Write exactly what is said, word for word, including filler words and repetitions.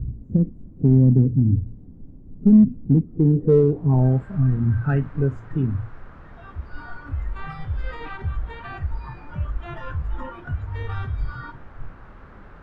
sechs vor der I. fünf Blickwinkel auf ein heikles Thema.